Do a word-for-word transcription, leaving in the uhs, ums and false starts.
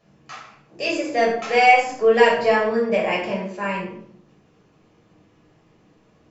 This is the best Gulab Jamun that I can find